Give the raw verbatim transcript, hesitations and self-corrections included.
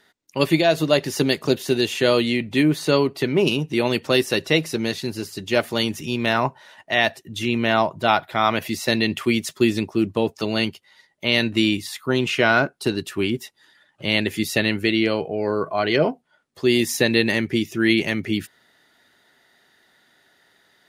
Well, if you guys would like to submit clips to this show, you do so to me. The only place I take submissions is to Jeff Lane's email at gmail dot com. If you send in tweets, please include both the link and the screenshot to the tweet. And if you send in video or audio, please send in M P three, M P four.